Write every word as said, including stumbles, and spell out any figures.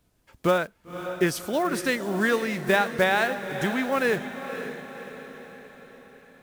But is Florida State really that bad? Do we want to